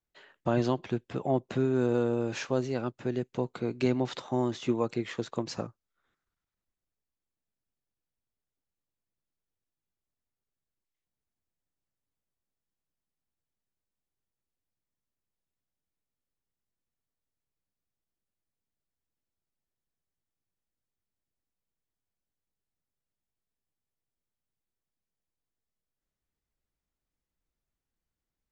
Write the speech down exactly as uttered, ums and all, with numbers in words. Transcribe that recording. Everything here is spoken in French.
Par exemple, pe- on peut euh, choisir un peu l'époque euh, Game of Thrones, tu vois, quelque chose comme ça.